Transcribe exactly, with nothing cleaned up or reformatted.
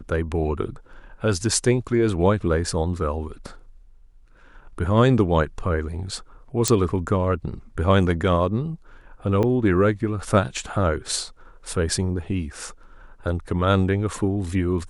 they bordered, as distinctly as white lace on velvet. Behind the white palings was a little garden. Behind the garden, an old irregular thatched house, facing the heath, and commanding a full view of